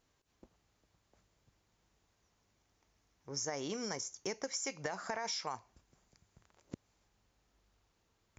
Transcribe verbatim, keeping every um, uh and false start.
Взаимность – это всегда хорошо.